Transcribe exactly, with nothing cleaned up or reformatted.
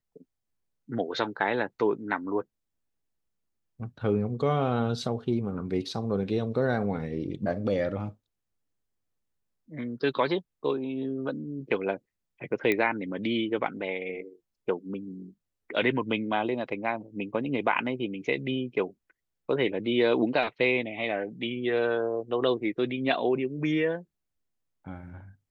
Mổ xong cái là tôi cũng nằm luôn. Thường ông có ờ, sau khi mà làm việc xong rồi này kia ông có ra ngoài bạn bè rồi không? Ừ, tôi có chứ, tôi vẫn kiểu là phải có thời gian để mà đi cho bạn bè, kiểu mình ở đây một mình mà nên là thành ra mình có những người bạn ấy thì mình sẽ đi kiểu có thể là đi ờ, uống cà phê này, hay là đi ờ, lâu lâu thì tôi đi nhậu đi uống bia. À,